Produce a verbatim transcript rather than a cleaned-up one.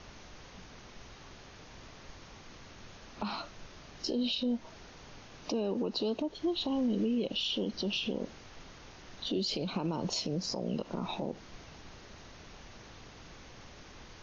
啊，就是对，我觉得天杀雷利也是，就是剧情还蛮轻松的，然后